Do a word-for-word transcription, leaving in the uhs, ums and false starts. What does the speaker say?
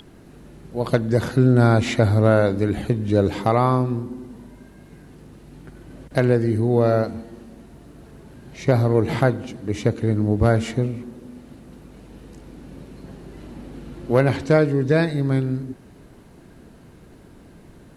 وقد دخلنا شهر ذي الحجة الحرام الذي هو شهر الحج بشكل مباشر، ونحتاج دائما